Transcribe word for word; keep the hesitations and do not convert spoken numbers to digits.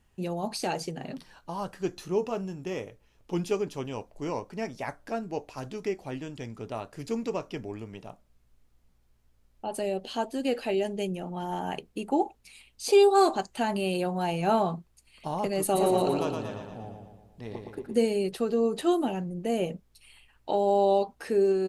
영화 혹시 아시나요? 아, 그거 들어봤는데 본 적은 전혀 없고요. 그냥 약간 뭐 바둑에 관련된 거다. 그 정도밖에 모릅니다. 맞아요. 바둑에 관련된 영화이고 실화 바탕의 영화예요. 아, 그렇구나. 그래서 몰랐네요. 어, 네. 그- 네, 저도 처음 알았는데 어, 그